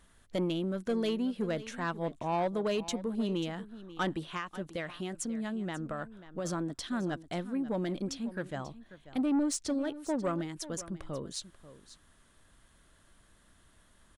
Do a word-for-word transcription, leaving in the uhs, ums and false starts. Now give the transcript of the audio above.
The name of the lady who had traveled all the way to Bohemia on behalf of their handsome young member was on the tongue of every woman in Tankerville, and a most delightful romance was composed.